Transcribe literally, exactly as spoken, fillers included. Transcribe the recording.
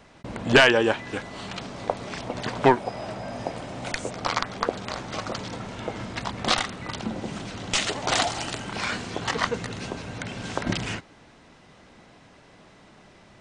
Ya, ya, ya, ya. Por...